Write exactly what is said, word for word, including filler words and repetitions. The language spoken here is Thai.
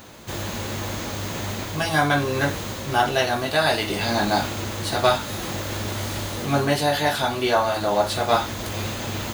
ไม่งั้นมันนัดอะไรกันไม่ได้เลยดิถ้างั้นอ่ะใช่ปะมันไม่ใช่แค่ครั้งเดียวไงโรสใช่ปะ